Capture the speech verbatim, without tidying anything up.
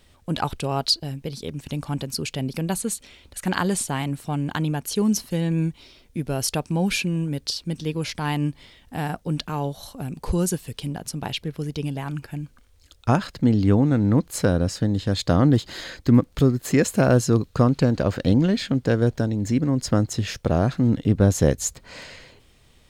Und auch dort äh, bin ich eben für den Content zuständig. Und das ist, das kann alles sein, von Animationsfilmen über Stop-Motion mit, mit Legosteinen äh, und auch ähm, Kurse für Kinder zum Beispiel, wo sie Dinge lernen können. Acht Millionen Nutzer, das finde ich erstaunlich. Du produzierst da also Content auf Englisch und der wird dann in siebenundzwanzig Sprachen übersetzt.